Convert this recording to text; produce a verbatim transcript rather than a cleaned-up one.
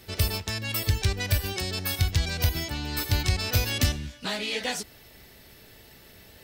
Maria das